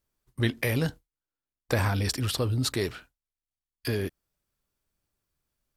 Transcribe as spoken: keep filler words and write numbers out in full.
vil alle, der har læst illustreret videnskab, øh,